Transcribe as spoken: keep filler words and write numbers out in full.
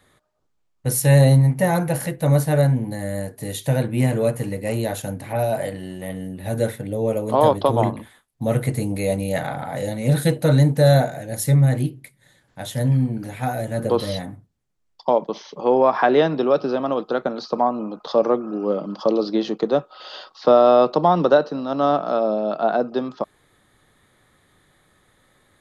بس آه، ان انت عندك خطة مثلا آه، تشتغل بيها الوقت اللي جاي عشان تحقق ال- الهدف اللي هو لو انت اه بتقول طبعا. ماركتينج يعني ع- يعني ايه الخطة اللي انت راسمها ليك عشان تحقق الهدف ده بص يعني؟ اه بص هو حاليا دلوقتي زي ما انا قلت لك، انا لسه طبعا متخرج ومخلص جيش وكده. فطبعا بدأت ان انا آه، اقدم